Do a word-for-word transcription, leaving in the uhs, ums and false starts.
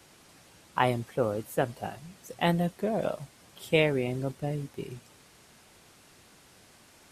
I employed sometimes, and a girl carrying a baby.